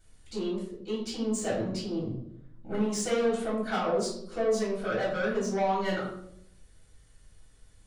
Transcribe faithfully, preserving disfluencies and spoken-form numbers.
eighteen seventeen, when he sailed from Cowes, closing forever his long and